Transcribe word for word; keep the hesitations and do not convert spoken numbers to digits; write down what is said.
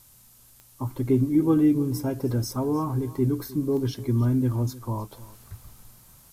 Auf der gegenüberliegenden Seite der Sauer liegt die luxemburgische Gemeinde Rosport.